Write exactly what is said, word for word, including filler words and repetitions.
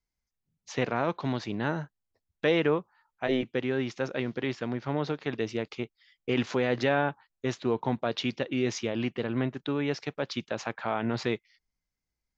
cerrado como si nada. Pero hay periodistas, hay un periodista muy famoso que él decía que él fue allá, estuvo con Pachita y decía literalmente tú veías que Pachita sacaba, no sé,